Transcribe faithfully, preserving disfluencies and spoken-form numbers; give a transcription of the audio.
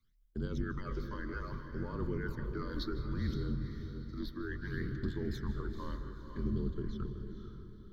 And as we're about to find out, a lot of what Ethic does and believes in to this very day results from her time in the military service.